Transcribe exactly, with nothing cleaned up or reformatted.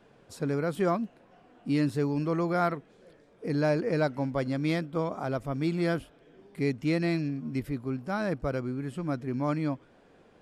celebración, y en segundo lugar el, el acompañamiento a las familias que tienen dificultades para vivir su matrimonio